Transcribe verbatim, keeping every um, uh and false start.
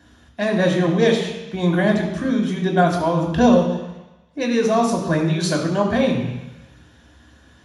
And as your wish being granted proves you did not swallow the pill, it is also plain that you suffered no pain.